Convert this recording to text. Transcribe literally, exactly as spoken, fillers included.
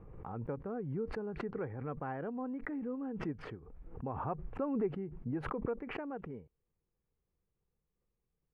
अन्ततः यो चलचित्र हेर्न पाएर म निकै रोमाञ्चित छु। म हप्तौंदेखि यसको प्रतीक्षामा थिएँ।